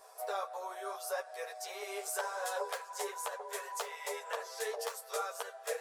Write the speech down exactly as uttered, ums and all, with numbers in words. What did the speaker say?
С тобою в заперти, в заперти, в заперти, наши чувства в заперти.